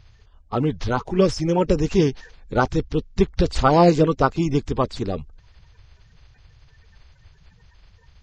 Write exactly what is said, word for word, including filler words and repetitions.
আমি ড্রাকুলা সিনেমাটা দেখে রাতে প্রত্যেকটা ছায়ায় যেন তাকেই দেখতে পাচ্ছিলাম।